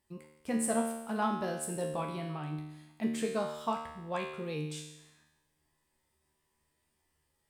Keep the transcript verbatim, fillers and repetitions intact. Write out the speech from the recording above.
can set off alarm bells in their body and mind and trigger hot white rage.